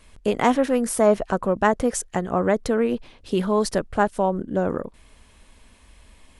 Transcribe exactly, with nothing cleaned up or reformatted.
In everything save acrobatics and oratory, he holds the platform laurel.